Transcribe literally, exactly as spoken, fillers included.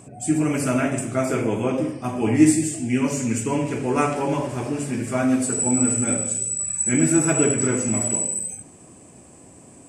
σύμφωνα με τις ανάγκες του κάθε εργοδότη, απολύσεις, μειώσεις μισθών και πολλά ακόμα που θα βγουν στην επιφάνεια τις επόμενες μέρες. Εμείς δεν θα το επιτρέψουμε αυτό.